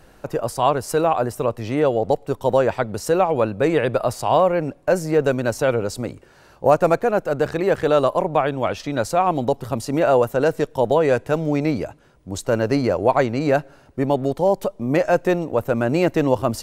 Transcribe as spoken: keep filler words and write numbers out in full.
أسعار السلع الاستراتيجية وضبط قضايا حجب السلع والبيع بأسعار أزيد من السعر الرسمي. وتمكنت الداخلية خلال أربع وعشرين ساعة من ضبط خمسمائة وثلاث قضايا تموينية مستندية وعينية بمضبوطات مئة وثمانية وخمسين